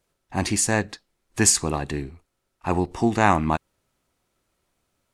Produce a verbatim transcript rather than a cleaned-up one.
And he said, This will I do, I will pull down my